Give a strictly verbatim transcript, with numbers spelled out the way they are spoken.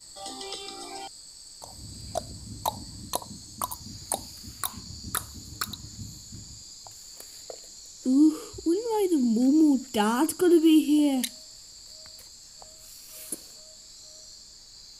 Ooh, wonder why the Momo Dad's gonna be here.